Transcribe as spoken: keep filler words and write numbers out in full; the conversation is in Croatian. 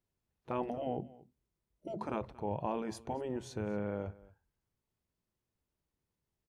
Tamo ukratko, ali spominju se